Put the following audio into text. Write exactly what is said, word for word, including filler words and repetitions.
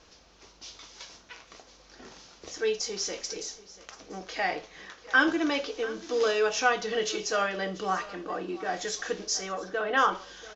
three two sixties. Okay, I'm going to make it in blue. I tried doing a tutorial in black and boy, you guys just couldn't see what was going on.